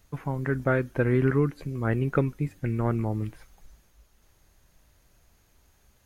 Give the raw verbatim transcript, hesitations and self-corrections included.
They were founded by the railroads, mining companies, and non-Mormons.